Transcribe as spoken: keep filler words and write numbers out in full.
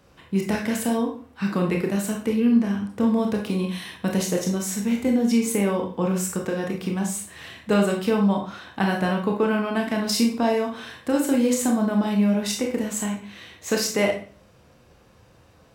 豊かさを運んでくださっているんだと思うときに、私たちのすべての人生を下ろすことができます。どうぞ今日もあなたの心の中の心配をどうぞイエス様の前に下ろしてください。そして